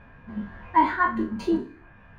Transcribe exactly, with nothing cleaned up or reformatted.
I have to think.